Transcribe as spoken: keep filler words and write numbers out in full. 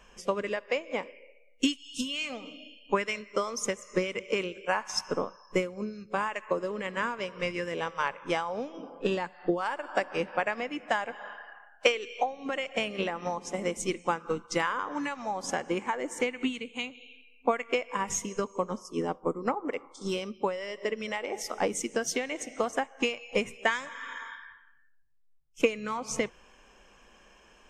sobre la peña. ¿Y quién puede entonces ver el rastro de un barco, de una nave en medio de la mar? Y aún la cuarta, que es para meditar, el hombre en la moza, es decir, cuando ya una moza deja de ser virgen porque ha sido conocida por un hombre. ¿Quién puede determinar eso? Hay situaciones y cosas que están, que no se